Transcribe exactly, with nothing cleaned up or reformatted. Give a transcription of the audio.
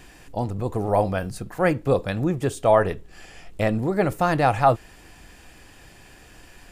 on the book of Romans. A great book, and we've just started. And we're going to find out how